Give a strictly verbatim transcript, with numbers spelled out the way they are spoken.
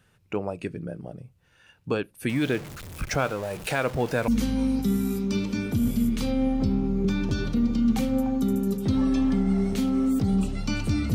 don't like giving men money. But for you to try to like catapult that on